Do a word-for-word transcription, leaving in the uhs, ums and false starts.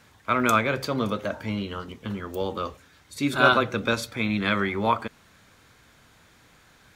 I don't know. I got to tell them about that painting on your, on your wall, though. Steve's got, uh, like, the best painting ever. You walk